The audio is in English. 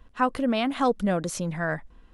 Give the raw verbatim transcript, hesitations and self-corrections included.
How could a man help noticing her?